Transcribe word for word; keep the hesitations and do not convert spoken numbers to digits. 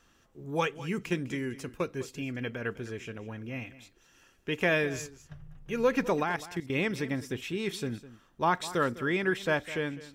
what you can do to put this team in a better position to win games. Because you look at the last two games against the Chiefs, and Locke's thrown three interceptions.